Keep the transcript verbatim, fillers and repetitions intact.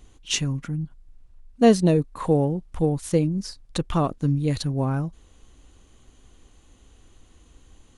children. There's no call, poor things, to part them yet awhile.